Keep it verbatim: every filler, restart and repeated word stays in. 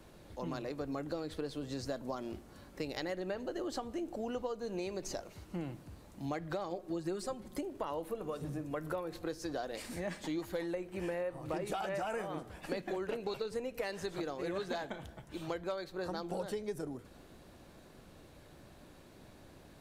all hmm. my life, but Madgaon Express was just that one thing. And I remember there was something cool about the name itself. Hmm. Madgaon was, there was something powerful about this. Madgaon Express से जा रहे हैं. Yeah. So you felt like कि मैं भाई मैं मैं cold drink बोतल से नहीं can से पी रहा हूँ. It was that. Madgaon Express नाम पहुँचेंगे ज़रूर.